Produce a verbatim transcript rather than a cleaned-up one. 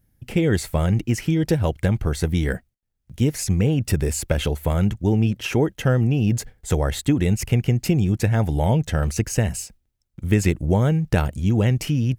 CARES Fund is here to help them persevere. Gifts made to this special fund will meet short-term needs so our students can continue to have long-term success. Visit one dot U N T